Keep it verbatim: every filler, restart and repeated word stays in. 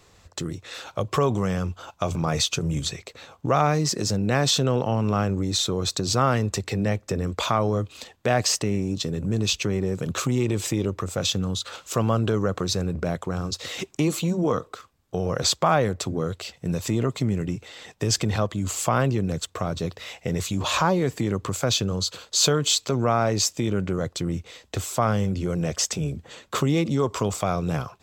a program of Maestra Music. Rise is a national online resource designed to connect and empower backstage and administrative and creative theater professionals from underrepresented backgrounds. If you work or aspire to work in the theater community, this can help you find your next project. And if you hire theater professionals, search the Rise Theater Directory to find your next team. Create your profile now.